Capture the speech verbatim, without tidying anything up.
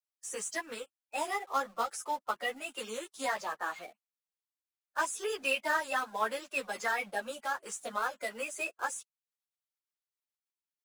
System में error और bugs को पकड़ने के लिए किया जाता है। असली डेटा या मॉडल के बजाय डमी का इस्तेमाल करने से असली